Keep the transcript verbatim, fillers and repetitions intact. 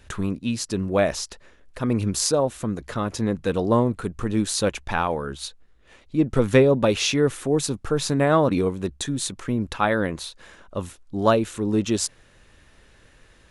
between East and West, coming himself from the continent that alone could produce such powers. He had prevailed by sheer force of personality over the two supreme tyrants of life, religious